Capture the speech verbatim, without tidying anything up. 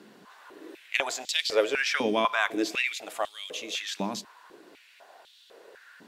And it was in Texas. I was at a show a while back, and this lady was in the front row, and she, she just lost